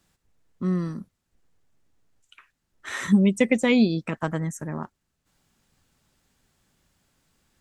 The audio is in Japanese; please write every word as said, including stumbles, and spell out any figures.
うん。めちゃくちゃいい言い方だね、それは。